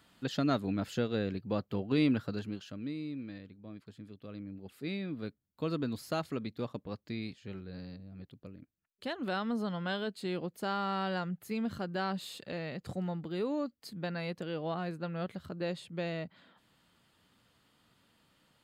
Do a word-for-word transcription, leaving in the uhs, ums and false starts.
לשנה, והוא מאפשר לקבוע תורים, לחדש מרשמים, לקבוע מפגשים וירטואליים עם רופאים, וכל זה בנוסף לביטוח הפרטי של המטופלים. כן, ואמזון אומרת שהיא רוצה להמציא מחדש את תחום הבריאות, בין היתר היא רואה הזדמנויות לחדש ב...